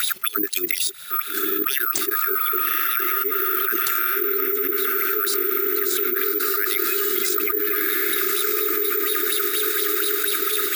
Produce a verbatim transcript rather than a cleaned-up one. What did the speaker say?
want to do this.